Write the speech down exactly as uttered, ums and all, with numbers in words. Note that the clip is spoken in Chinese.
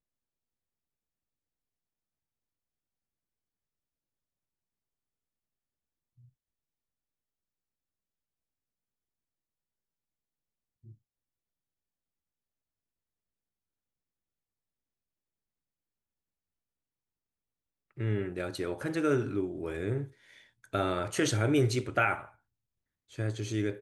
嗯，了解。我看这个鲁文，呃，确实还面积不大，虽然就是一个